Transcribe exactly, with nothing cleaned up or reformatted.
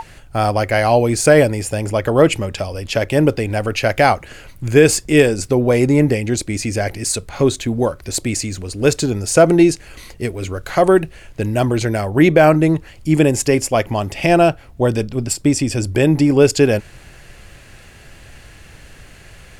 Uh, like I always say on these things, like a roach motel, they check in, but they never check out. This is the way the Endangered Species Act is supposed to work. The species was listed in the seventies. It was recovered. The numbers are now rebounding, even in states like Montana, where the, where the species has been delisted and